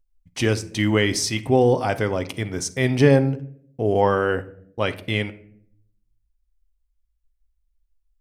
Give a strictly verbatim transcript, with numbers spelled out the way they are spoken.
just do a sequel either like in this engine or like in